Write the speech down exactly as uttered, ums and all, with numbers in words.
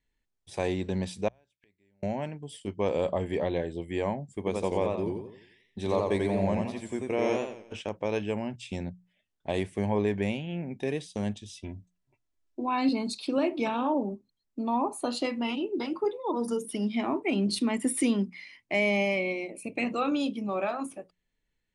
Saí da minha cidade, peguei um ônibus, fui para, aliás, avião, fui para Salvador. De lá eu peguei um ônibus e fui para Chapada Diamantina. Aí foi um rolê bem interessante, assim. Uai, gente, que legal! Nossa, achei bem, bem curioso, assim, realmente. Mas, assim, é, você perdoa a minha ignorância,